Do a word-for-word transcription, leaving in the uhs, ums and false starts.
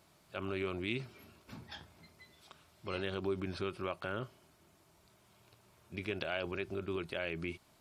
am na yoon wi bu la neexee booy bind suratul Waqi'a diggante aaya bu nekk nga dugal ci aaya bi